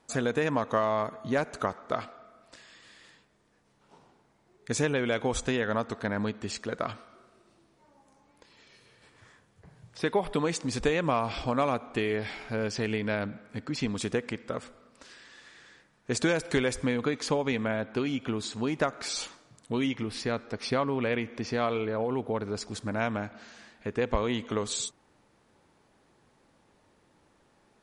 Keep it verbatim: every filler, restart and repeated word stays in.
selle teemaga jätkata ja selle üle koos teiega natukene mõtiskleda. See kohtumõistmise teema on alati selline küsimusi tekitav. Sest ühest küljest me ju kõik soovime, et õiglus võidaks, õiglus seataks jalule, eriti seal ja olukordades, kus me näeme, et ebaõiglus